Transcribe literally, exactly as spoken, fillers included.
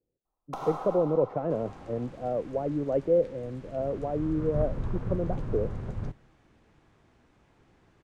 Big Trouble in Little China, and uh, why you like it, and uh, why you uh, keep coming back to it.